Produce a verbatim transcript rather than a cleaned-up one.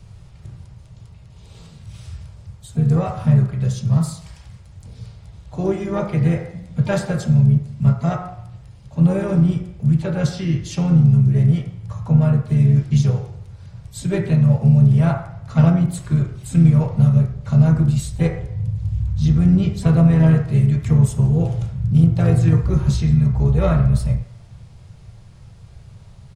それでは拝読いたします。こういうわけで私たちもまたこのようにおびただしい商人の群れに囲まれている以上、すべての重荷や絡みつく罪をかなぐり捨て、自分に定められている競争を忍耐強く走り抜こうではありません。